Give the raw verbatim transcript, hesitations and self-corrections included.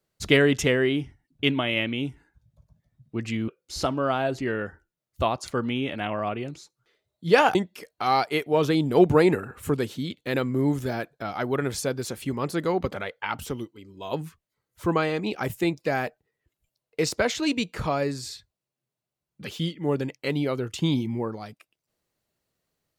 Scary Terry in Miami. Would you summarize your thoughts for me and our audience? Yeah, I think uh, it was a no-brainer for the Heat and a move that uh, I wouldn't have said this a few months ago, but that I absolutely love for Miami. I think that especially because the Heat more than any other team were like